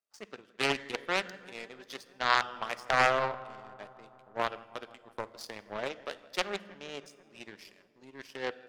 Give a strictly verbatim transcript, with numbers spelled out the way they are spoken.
Honestly, but it was very different, and it was just not my style, and I think a lot of other people felt the same way. But generally, for me, it's leadership. Leadership,